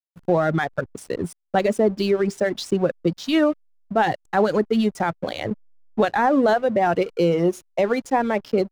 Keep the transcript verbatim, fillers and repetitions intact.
for my purposes. Like I said, do your research, see what fits you. But I went with the Utah plan. What I love about it is every time my kids